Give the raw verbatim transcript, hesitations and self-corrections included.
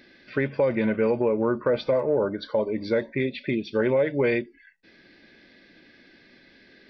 free plugin available at WordPress dot org. It's called ExecPHP. It's very lightweight.